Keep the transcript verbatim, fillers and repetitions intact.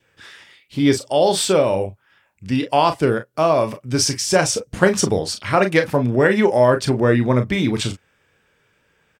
He is also the author of The Success Principles, How to Get from Where You Are to Where You Want to Be, which is